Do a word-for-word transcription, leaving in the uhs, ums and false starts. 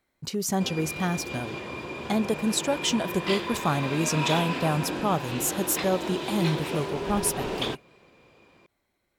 Two centuries passed, though, and the construction of the great refineries in Giant Downs Province had spelled the end of local prospecting.